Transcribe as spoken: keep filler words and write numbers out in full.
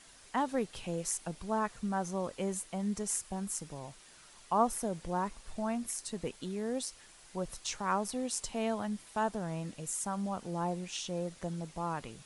every case a black muzzle is indispensable. Also black points to the ears, with trousers, tail, and feathering a somewhat lighter shade than the body.